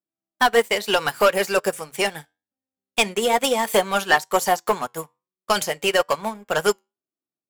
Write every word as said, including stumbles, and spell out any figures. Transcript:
A veces lo mejor es lo que funciona. En día a día hacemos las cosas como tú, con sentido común, producto.